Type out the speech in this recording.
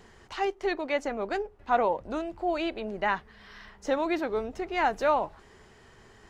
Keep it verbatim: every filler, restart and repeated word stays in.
타이틀곡의 제목은 바로 눈, 코, 입입니다. 제목이 조금 특이하죠?